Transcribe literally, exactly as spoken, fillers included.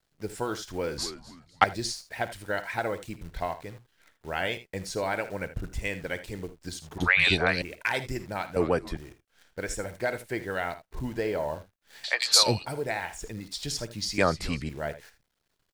the first was I just have to figure out how do I keep him talking, right? And so I don't want to pretend that I came up with this grand idea. I did not know what to do. But I said, I've got to figure out who they are. And so I would ask, and it's just like you see on T V, right?